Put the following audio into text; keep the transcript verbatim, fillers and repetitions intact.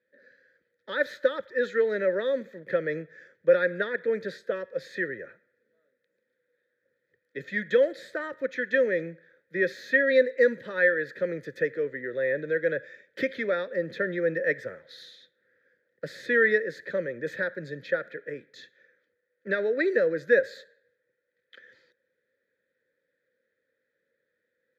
I've stopped Israel and Aram from coming, but I'm not going to stop Assyria. If you don't stop what you're doing, the Assyrian Empire is coming to take over your land, and they're going to kick you out and turn you into exiles. Assyria is coming. This happens in chapter eight. Now, what we know is this.